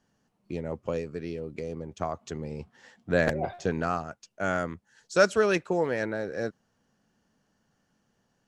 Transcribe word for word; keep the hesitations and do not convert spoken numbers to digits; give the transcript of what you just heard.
you know, play a video game and talk to me than yeah. to not. Um, so that's really cool, man. It, it,